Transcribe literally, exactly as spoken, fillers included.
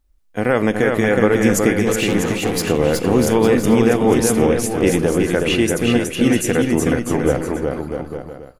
равно как и Бородинская годовщина Чуковского, вызвало недовольство в передовых общественных и литературных кругах.